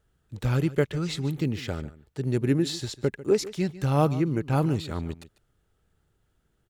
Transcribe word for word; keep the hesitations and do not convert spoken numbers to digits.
دارِ پیٹھ ٲسۍ وُنہِ تہِ نشان تہٕ نیبرِمِس حصس پیٹھ ٲسۍ کینٛہہ داغ یم مٹاونہٕ ٲسۍ آمٕتۍ۔